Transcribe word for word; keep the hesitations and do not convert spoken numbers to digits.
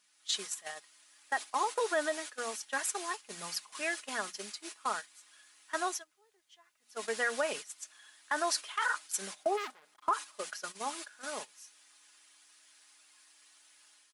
she said, that all the women and girls dress alike in those queer gowns in two parts, and those embroidered jackets over their waists, and those caps and horrible pot hooks and long curls.